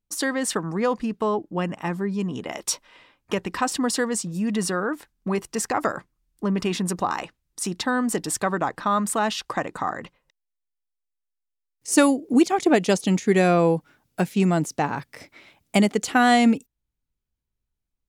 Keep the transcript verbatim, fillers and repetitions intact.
Service from real people whenever you need it. Get the customer service you deserve with Discover. Limitations apply. See terms at discover.com slash credit card. So we talked about Justin Trudeau a few months back, and at the time,